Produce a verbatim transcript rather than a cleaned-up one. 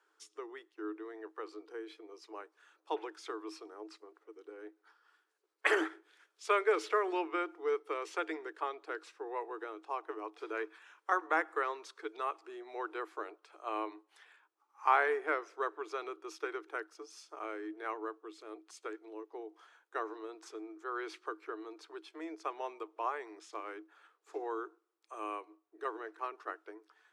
the week you're doing a presentation. That's my public service announcement for the day. So I'm going to start a little bit with uh, setting the context for what we're going to talk about today. Our backgrounds could not be more different. Um, I have represented the state of Texas. I now represent state and local governments and various procurements, which means I'm on the buying side for um, government contracting.